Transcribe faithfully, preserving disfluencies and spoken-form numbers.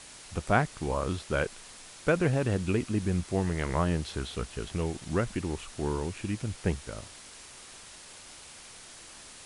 The fact was that Featherhead had lately been forming alliances such as no reputable squirrel should even think of.